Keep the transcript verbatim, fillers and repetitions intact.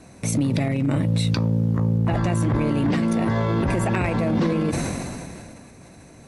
me very much. That doesn't really matter, because I don't really